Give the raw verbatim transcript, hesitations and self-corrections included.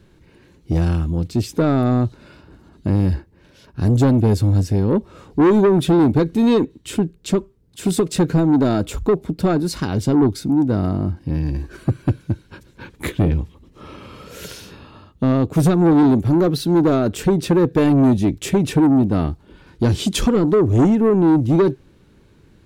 이야, 멋지시다. 예, 안전 배송하세요. 오이공칠 님, 백디님 출석, 출석 체크합니다. 첫 곡부터 아주 살살 녹습니다. 예. 그래요. 어, 구삼공일 님, 반갑습니다. 최희철의 백뮤직, 최희철입니다. 야, 희철아, 너 왜 이러니? 네가